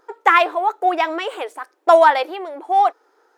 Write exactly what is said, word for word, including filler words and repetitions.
ใจเพราะว่ากูยังไม่เห็นสักตัวเลยที่มึงพูด